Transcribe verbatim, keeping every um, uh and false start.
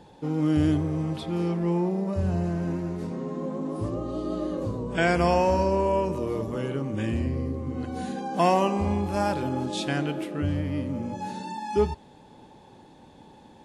Winter romance and all the way to Maine on that enchanted train. The